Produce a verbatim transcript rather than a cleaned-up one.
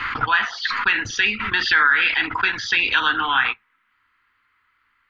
West Quincy, Missouri, and Quincy, Illinois.